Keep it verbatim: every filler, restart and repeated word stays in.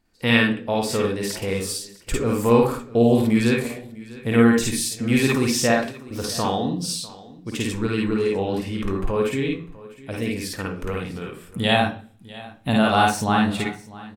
and also in this case to evoke old music in order to musically set the Psalms, which is really, really old Hebrew poetry, I think is kind of a brilliant move. Yeah, yeah. And that last line,